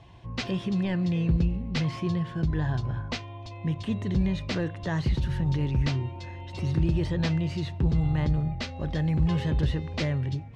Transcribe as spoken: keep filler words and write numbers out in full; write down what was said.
Έχει μια μνήμη με σύννεφα μπλάβα, με κίτρινες προεκτάσεις του φεγγαριού στις λίγες αναμνήσεις που μου μένουν όταν υμνούσα το Σεπτέμβρη.